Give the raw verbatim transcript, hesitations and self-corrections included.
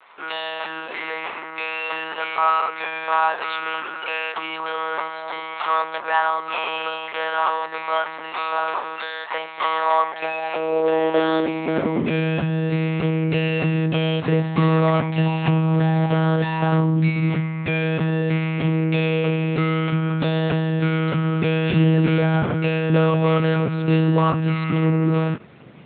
On the ground, get on the bus, take no one else will walk the school.